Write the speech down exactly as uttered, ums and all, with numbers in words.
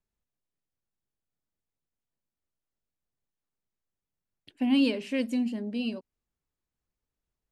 反正也是精神病有。